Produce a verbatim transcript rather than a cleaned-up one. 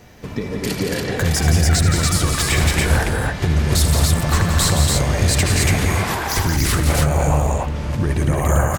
Guys, this is explosive chapter in the most awesome crime saga history. Three for all. Rated R.